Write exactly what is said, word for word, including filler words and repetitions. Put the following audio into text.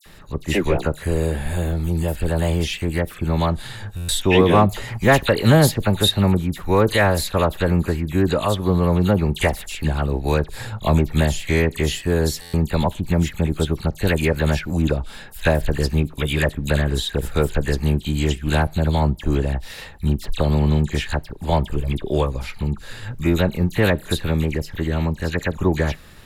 Ott is igen. voltak uh, mindenféle nehézségek, finoman szólva. Gáspár, én nagyon szépen köszönöm, hogy itt volt, elszaladt velünk az idő, de azt gondolom, hogy nagyon kedvcsináló volt, amit mesélt, és uh, szerintem akik nem ismerik, azoknak tényleg érdemes újra felfedezniük, vagy életükben először felfedezniük Illyés Gyulát, mert van tőle mit tanulnunk, és hát van tőle mit olvasnunk bőven. Én tényleg köszönöm még egyszer, hogy elmondta ezeket. Grógás